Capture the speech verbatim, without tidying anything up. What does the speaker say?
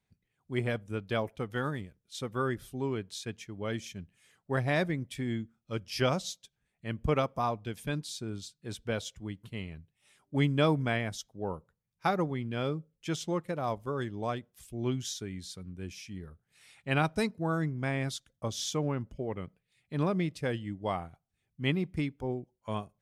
We have the Delta variant. It's a very fluid situation. We're having to adjust and put up our defenses as best we can. We know masks work. How do we know? Just look at our very light flu season this year. And I think wearing masks are so important. And let me tell you why. Many people uh,